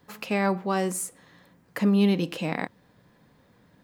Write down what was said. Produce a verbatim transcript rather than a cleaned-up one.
Care was community care.